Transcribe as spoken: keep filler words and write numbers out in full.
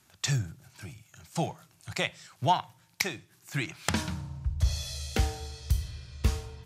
Two, three, and four. Okay, one, two, three.